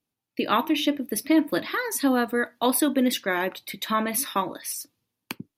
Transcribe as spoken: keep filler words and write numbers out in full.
The authorship of this pamphlet has, however, also been ascribed to Thomas Hollis.